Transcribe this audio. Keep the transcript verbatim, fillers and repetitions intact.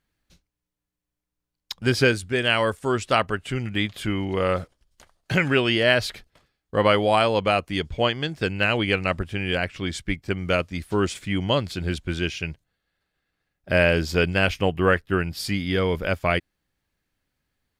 this has been our first opportunity to uh, really ask Rabbi Weil about the appointment, and now we get an opportunity to actually speak to him about the first few months in his position as uh, National Director and C E O of F I.